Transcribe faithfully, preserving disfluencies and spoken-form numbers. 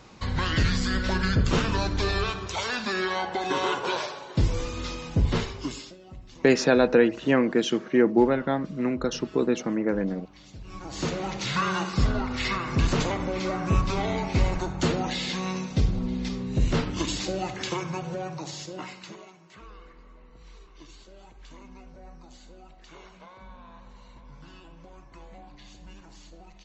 Pese a la traición que sufrió Bubblegum, nunca supo de su amiga de nuevo.